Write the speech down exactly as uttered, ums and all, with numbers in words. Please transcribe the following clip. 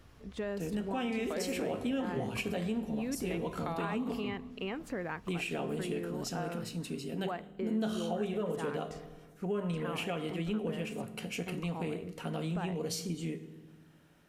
对，那关于其实我因为我是在英国，所以我可能对英国历史啊文学可能相对感兴趣一些。那那毫无疑问，我觉得如果你们是要研究英国学史的话，是肯定会谈到英英国的戏剧。